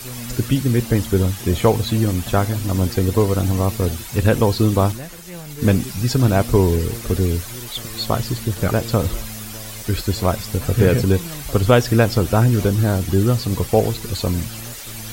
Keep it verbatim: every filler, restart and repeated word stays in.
Stabile midtbanespillere. Det er sjovt at sige om Xhaka, når man tænker på, hvordan han var for et halvt år siden bare. Men ligesom han er på, på det schweiziske ja. landshold, Østrig-Schweiz, der forfærder til lidt. På det schweiziske landshold, der er han jo den her leder, som går forrest, og som